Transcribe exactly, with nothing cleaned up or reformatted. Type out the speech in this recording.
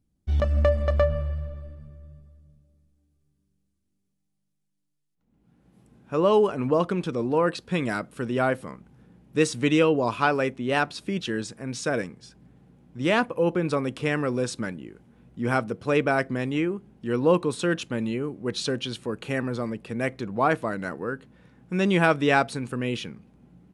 Hello and welcome to the Lorix Ping app for the iPhone. This video will highlight the app's features and settings. The app opens on the camera list menu. You have the playback menu, your local search menu, which searches for cameras on the connected Wi-Fi network, and then you have the app's information.